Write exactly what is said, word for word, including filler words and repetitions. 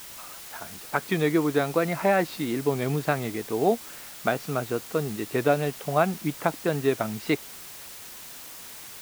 자, 이제 박지원 외교부 장관이 하야시 일본 외무상에게도 말씀하셨던 이제 재단을 통한 위탁 변제 방식,